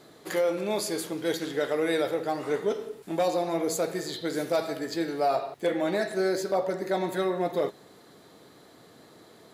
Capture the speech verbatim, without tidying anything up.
Că nu se scumpește gigacalorie la fel ca anul trecut. În baza unor statistici prezentate de cei de la Termonet, se va plăti cam în felul următor.